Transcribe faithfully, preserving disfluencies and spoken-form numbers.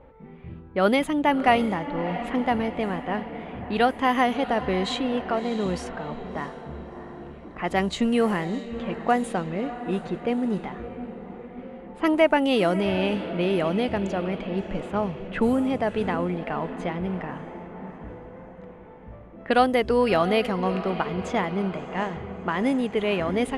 연애 상담가인 나도 상담할 때마다 이렇다 할 해답을 쉬이 꺼내놓을 수가 없다. 가장 중요한 객관성을 잃기 때문이다. 상대방의 연애에 내 연애 감정을 대입해서 좋은 해답이 나올 리가 없지 않은가. 그런데도 연애 경험도 많지 않은 내가 많은 이들의 연애